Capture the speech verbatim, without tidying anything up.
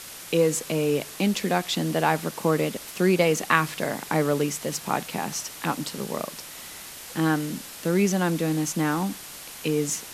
is a introduction that I've recorded three days after I released this podcast out into the world. Um, the reason I'm doing this now is